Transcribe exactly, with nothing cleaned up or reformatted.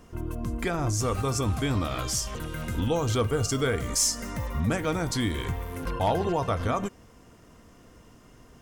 Casa das Antenas, Loja Veste dez, Meganet, Paulo Atacado